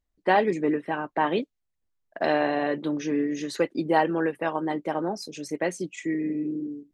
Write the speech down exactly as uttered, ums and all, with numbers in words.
je vais le faire à Paris. Euh, donc, je, je souhaite idéalement le faire en alternance. Je ne sais pas si tu